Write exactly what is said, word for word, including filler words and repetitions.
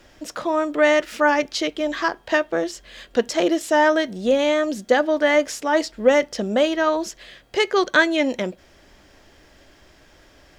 It's cornbread, fried chicken, hot peppers, potato salad, yams, deviled eggs, sliced red tomatoes, pickled onion, and